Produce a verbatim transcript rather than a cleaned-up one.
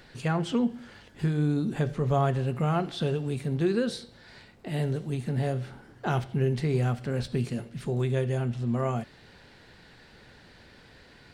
Council, who have provided a grant so that we can do this and that we can have afternoon tea after our speaker before we go down to the marae.